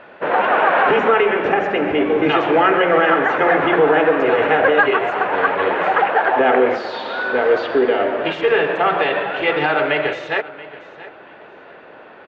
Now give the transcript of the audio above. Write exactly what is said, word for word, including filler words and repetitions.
He's not even testing people. He's no. just wandering around telling people randomly they have idiots. That was that was screwed up. He should have taught that kid how to make a sex.